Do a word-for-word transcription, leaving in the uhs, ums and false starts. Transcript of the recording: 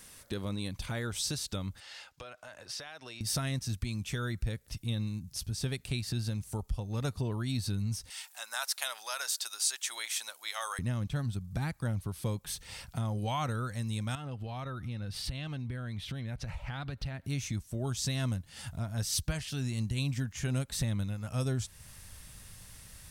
on the entire system. But uh, sadly, science is being cherry-picked in specific cases and for political reasons, and that's kind of led us to the situation that we are right now. In terms of background for folks, uh, water and the amount of water in a salmon-bearing stream, that's a habitat issue for salmon, uh, especially the endangered Chinook salmon and others